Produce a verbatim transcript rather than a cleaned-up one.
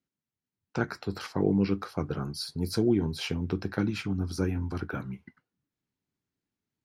"Tak to trwało może kwadrans, nie całując się, dotykali się nawzajem wargami."